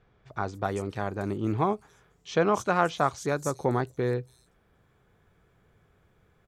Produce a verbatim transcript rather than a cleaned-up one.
از بیان کردن اینها، شناخت هر شخصیت و کمک به